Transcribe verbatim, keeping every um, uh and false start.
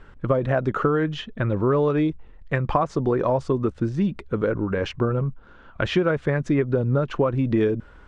If I'd had the courage and the virility, and possibly also the physique of Edward Ashburnham, I should, I fancy, have done much what he did,